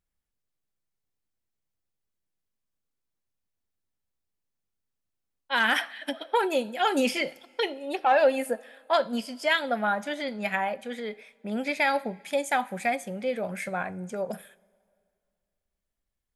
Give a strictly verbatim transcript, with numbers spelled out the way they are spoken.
啊？哦，你哦，你是你好有意思。哦，你是这样的吗？就是你还就是明知山有虎，偏向虎山行这种是吧？你就